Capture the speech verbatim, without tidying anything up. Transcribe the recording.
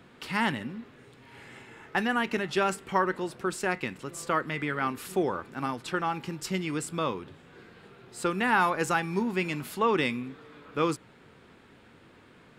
canon. And then I can adjust particles per second. Let's start maybe around four, and I'll turn on continuous mode. So now, as I'm moving and floating, those